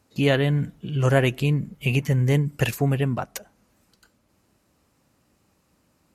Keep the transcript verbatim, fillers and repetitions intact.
Eskiaren lorarekin egiten den perfumeren bat.